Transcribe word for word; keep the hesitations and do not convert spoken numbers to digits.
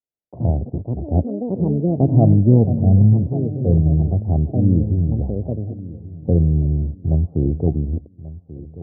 พระธรรมโยบนั้นเป็นพระธรรมที่ยิ่งใหญ่เป็นหนังสือกวี